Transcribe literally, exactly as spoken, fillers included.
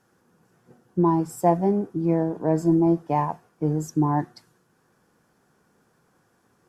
My seven-year resume gap is marked